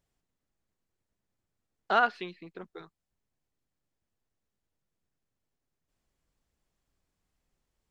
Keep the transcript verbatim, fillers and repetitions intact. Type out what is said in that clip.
Ah, sim, sim, tranquilo.